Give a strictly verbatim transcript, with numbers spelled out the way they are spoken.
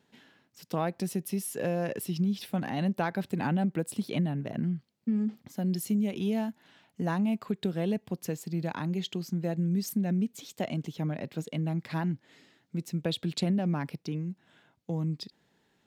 so traurig das jetzt ist, äh, sich nicht von einem Tag auf den anderen plötzlich ändern werden. Mhm. Sondern das sind ja eher lange kulturelle Prozesse, die da angestoßen werden müssen, damit sich da endlich einmal etwas ändern kann. Wie zum Beispiel Gender Marketing und